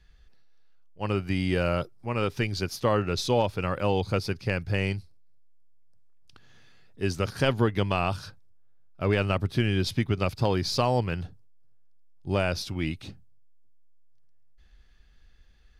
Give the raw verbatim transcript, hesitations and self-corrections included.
One of the uh, one of the things that started us off in our Elul Chesed campaign is the Chevra Gemach. Uh, we had an opportunity to speak with Naftali Solomon last week.